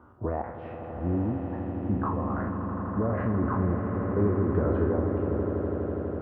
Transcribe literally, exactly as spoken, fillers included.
Ratch, you, he cried, rushing between the desert